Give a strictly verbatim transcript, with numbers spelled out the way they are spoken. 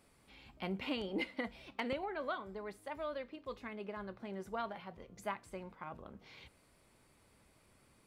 and pain. And they weren't alone. There were several other people trying to get on the plane as well that had the exact same problem.